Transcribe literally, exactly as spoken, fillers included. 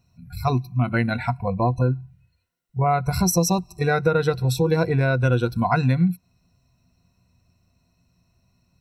خلط ما بين الحق والباطل، وتخصصت إلى درجة وصولها إلى درجة معلم.